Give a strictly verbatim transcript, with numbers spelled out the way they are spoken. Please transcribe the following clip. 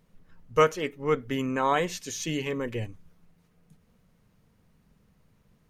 But it would be nice to see him again.